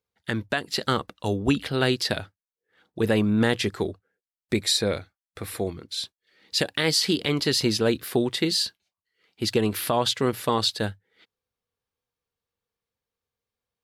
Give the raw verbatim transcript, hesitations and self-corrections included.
and backed it up a week later with a magical Big Sur performance. So as he enters his late forties, he's getting faster and faster.